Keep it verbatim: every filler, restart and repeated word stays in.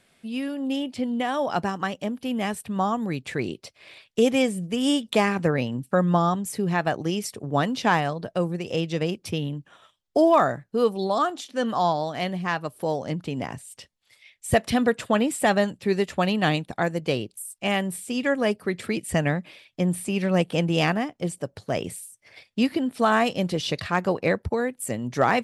You need to know about my Empty Nest Mom Retreat. It is the gathering for moms who have at least one child over the age of eighteen or who have launched them all and have a full empty nest. September twenty-seventh through the twenty-ninth are the dates, and Cedar Lake Retreat Center in Cedar Lake, Indiana is the place. You can fly into Chicago airports and drive